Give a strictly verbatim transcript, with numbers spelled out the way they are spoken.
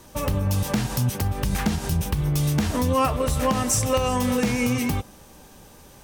What was once lonely